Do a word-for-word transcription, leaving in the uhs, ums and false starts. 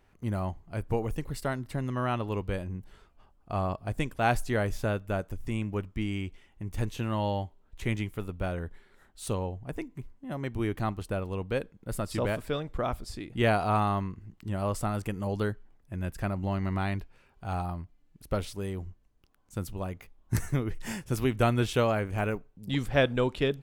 you know, I, but I think we're starting to turn them around a little bit. And uh, I think last year I said that the theme would be intentional changing for the better. So I think, you know, maybe we accomplished that a little bit. That's not too bad. Self-fulfilling prophecy. Yeah. Um, you know, Elisana's getting older, and that's kind of blowing my mind. Um, especially since like since we've done this show, I've had it. You've had no kid?